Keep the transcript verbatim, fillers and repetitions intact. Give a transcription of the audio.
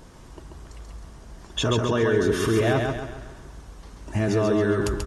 Shuttle Player is a free app. Has all your